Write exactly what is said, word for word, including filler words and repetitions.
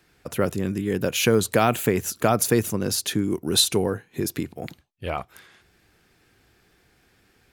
throughout the end of the year that shows God faith, God's faithfulness to restore his people. Yeah.